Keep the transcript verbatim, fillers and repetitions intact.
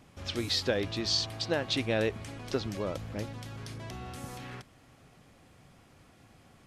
three stages, snatching at it doesn't work, right?